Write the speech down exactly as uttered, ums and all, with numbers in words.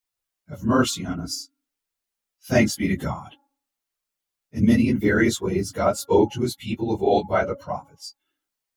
have mercy on us. Thanks be to God. In many and various ways God spoke to his people of old by the prophets.